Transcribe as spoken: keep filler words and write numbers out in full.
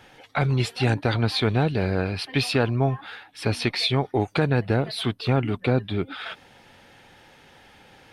Amnesty International, spécialement sa section au Canada, soutient le cas de